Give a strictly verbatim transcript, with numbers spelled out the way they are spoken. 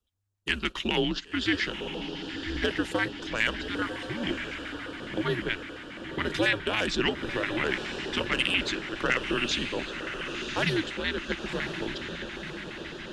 In the closed position. Petrified clamps that are cool. Oh, wait a minute. When a clam dies, it opens right away. Somebody eats it, the crabs or the seagulls. How do you explain a petrified closed clam?